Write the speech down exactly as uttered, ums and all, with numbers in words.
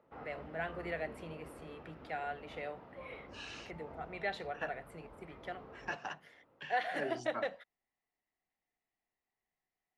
Beh, un branco di ragazzini che si picchia al liceo. Che devo fare? Mi piace guardare ragazzini che si picchiano. Eh, ci sta.